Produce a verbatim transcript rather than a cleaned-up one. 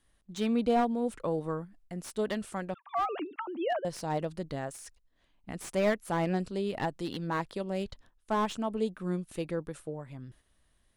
Jimmie Dale moved over and stood in front of the side of the desk and stared silently at the immaculate, fashionably groomed figure before him.